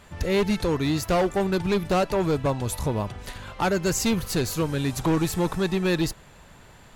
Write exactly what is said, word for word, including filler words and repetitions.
ტერიტორიის დაუყოვნებლივ დატოვება მოსთხოვა. არადა სივრცეს, რომელიც გორის მოქმედი მერის